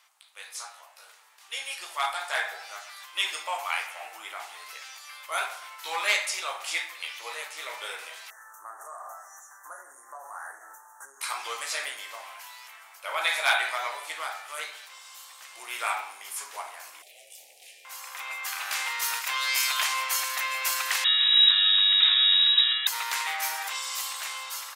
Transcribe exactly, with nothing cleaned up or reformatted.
เป็นซัพพอร์เตอร์นี่นี่คือความตั้งใจผมครับนี่คือเป้าหมายของบุรีรัมย์ยูไนเต็ดเพราะฉะนั้นตัวเลขที่เราคิดเนี่ยตัวเลขที่เราเดินเนี่ยมันก็ไม่มีเป้าหมายคือทำโดยไม่ใช่ไม่มีเป้าหมายแต่ว่าในขณะเดียวกันเราก็คิดว่าเฮ้ยบุรีรัมย์มีฟุตบอลอย่างดี